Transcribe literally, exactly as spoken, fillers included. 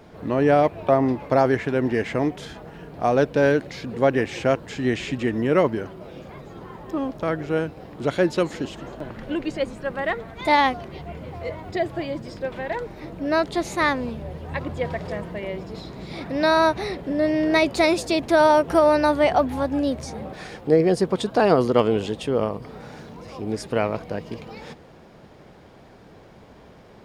No ja tam prawie siedemdziesiąt, ale te dwadzieścia trzydzieści dziennie robię. No także zachęcam wszystkich. Lubisz jeździć rowerem? Tak. Często jeździsz rowerem? No czasami. A gdzie tak często jeździsz? No, no najczęściej to koło Nowej Obwodnicy. Najwięcej poczytają o zdrowym życiu, o innych sprawach takich.